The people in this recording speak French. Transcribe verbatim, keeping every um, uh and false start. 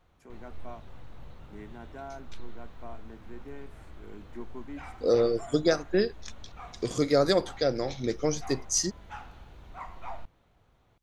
Tu regardes pas les Nadal, tu regardes pas Medvedev, euh, Djokovic? euh, Regardez, regardez en tout cas non, mais quand j'étais petit,